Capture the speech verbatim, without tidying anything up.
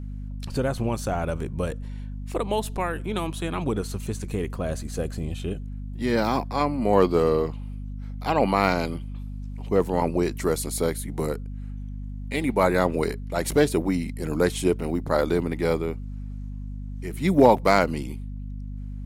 So that's one side of it. But for the most part, you know what I'm saying, I'm with a sophisticated, classy, sexy and shit. Yeah, I, I'm more the, I don't mind whoever I'm with dressing sexy, but anybody I'm with, like especially we in a relationship and we probably living together, if you walk by me